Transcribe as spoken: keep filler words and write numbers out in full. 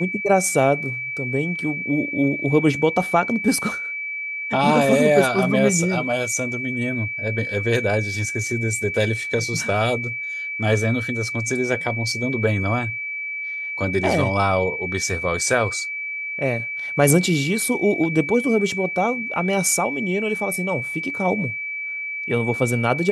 muito engraçado também que o, o, o o Rubbers bota a faca no pescoço, bota a Ah, faca no é, pescoço do ameaça, menino. ameaçando o menino. É, bem- é verdade, eu tinha esquecido desse detalhe, ele fica assustado. Mas aí, no fim das contas, eles acabam se dando bem, não é? Quando eles vão É, lá o- observar os céus. é. Mas antes disso, o, o- depois do Rubbers botar, ameaçar o menino, ele fala assim: não, fique calmo. Eu não vou fazer nada de